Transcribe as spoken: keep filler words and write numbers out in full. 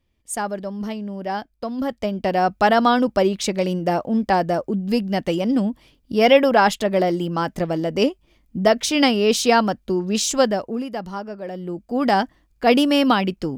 ಸಾವಿರದ ಒಂಬೈನೂರ ತೊಂಬತ್ತೆಂಟರ ಪರಮಾಣು ಪರೀಕ್ಷೆಗಳಿಂದ ಉಂಟಾದ ಉದ್ವಿಗ್ನತೆಯನ್ನು ಎರಡು ರಾಷ್ಟ್ರಗಳಲ್ಲಿ ಮಾತ್ರವಲ್ಲದೆ ದಕ್ಷಿಣ ಏಷ್ಯಾ ಮತ್ತು ವಿಶ್ವದ ಉಳಿದ ಭಾಗಗಳಲ್ಲೂ ಕೂಡ ಕಡಿಮೆ ಮಾಡಿತು.